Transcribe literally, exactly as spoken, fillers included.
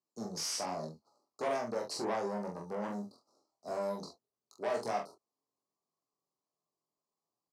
insane. Got home about two a.m. in the morning and woke up